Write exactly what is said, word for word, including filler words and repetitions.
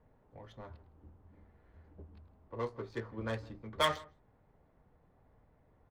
Можно просто всех выносить. Ну, потому что